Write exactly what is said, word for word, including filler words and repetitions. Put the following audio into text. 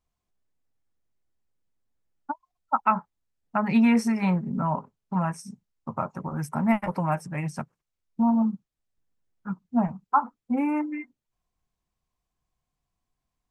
あ、あの、イギリス人の友達とかってことですかね。お友達がいらっしゃる。うん。あ、はい。あ、ええ